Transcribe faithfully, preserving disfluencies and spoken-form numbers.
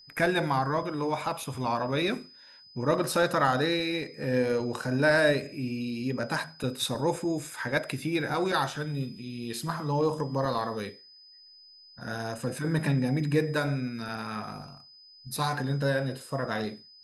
اتكلم مع الراجل اللي هو حبسه في العربية، والراجل سيطر عليه آه، وخلاه ي- يبقى تحت تصرفه في حاجات كتير قوي عشان ي- يسمح له ان هو يخرج بره العربية. آه، فالفيلم كان جميل جدا. آه، انصحك ان انت يعني تتفرج عليه.